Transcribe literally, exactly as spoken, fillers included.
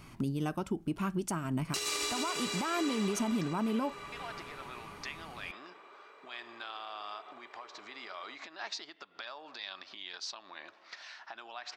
นี้แล้วก็ถูกวิพากษ์วิจารณ์นะคะแต่ว่าอีกด้านนึงดิฉันเห็นว่าในโลกpost a video, you can actually hit the bell down here somewhere and it will actually